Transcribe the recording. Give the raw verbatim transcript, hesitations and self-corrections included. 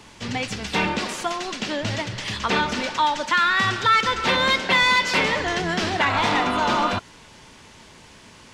Makes me feel so good. Loves me all the time like a good man should. Hands off.